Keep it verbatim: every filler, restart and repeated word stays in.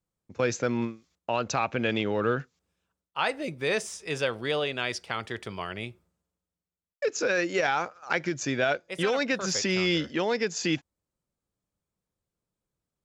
Place them on top in any order. I think this is a really nice counter to Marnie. It's a yeah, I could see that. It's you only get to see counter. you only get to see